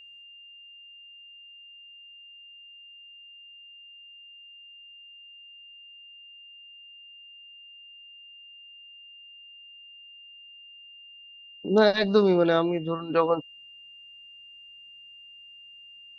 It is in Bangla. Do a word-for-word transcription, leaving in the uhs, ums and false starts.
না, একদমই, মানে আমি ধরুন যখন